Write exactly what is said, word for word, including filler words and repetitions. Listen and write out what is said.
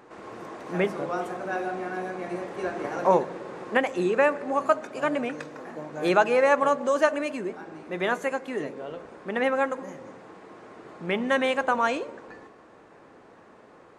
මේ සෝවාන් සකදාගාමී අනාගාමී අරිහත් කියලා අපි අහලා. ඔව්. නෑ නෑ ඒවැ මොකක්වත් එකක් නෙමෙයි. ඒ වගේ ඒවා මොනවද දෝෂයක් නෙමෙයි කිව්වේ. මේ වෙනස් එකක් කිව්වේ දැන්. මෙන්න මෙහෙම ගන්නකො. මෙන්න මේක තමයි